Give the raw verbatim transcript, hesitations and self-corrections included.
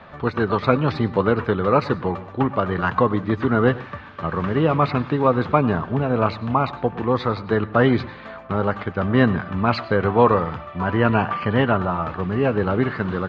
Después de dos años sin poder celebrarse por culpa de la COVID diecinueve, la romería más antigua de España, una de las más populosas del país, una de las que también más fervor mariana genera, la romería de la Virgen de la